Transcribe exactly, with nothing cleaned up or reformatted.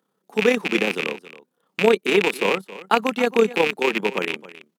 খুবেই সুবিধাজনক। মই এই বছৰ আগতীয়াকৈ কম কৰ দিব পাৰিম।